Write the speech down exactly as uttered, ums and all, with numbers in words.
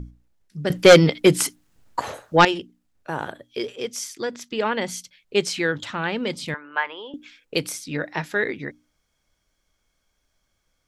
but then it's quite, uh, it, it's, let's be honest, it's your time, it's your money, it's your effort, your